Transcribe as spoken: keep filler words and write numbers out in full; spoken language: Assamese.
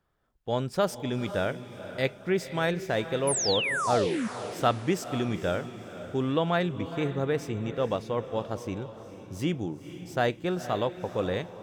পঞ্চাশ কিলোমিটাৰ একত্ৰিশ মাইল চাইকেলৰ পথ আৰু ছাব্বিশ কিলোমিটাৰ ষোল্ল মাইল বিশেষভাৱে চিহ্নিত বাছৰ পথ আছিল যিবোৰ চাইকেল চালকসকলে